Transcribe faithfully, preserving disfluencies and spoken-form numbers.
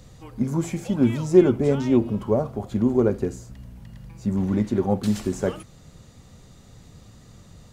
Il vous suffit de viser le P N J au comptoir pour qu'il ouvre la caisse. Si vous voulez qu'il remplisse les sacs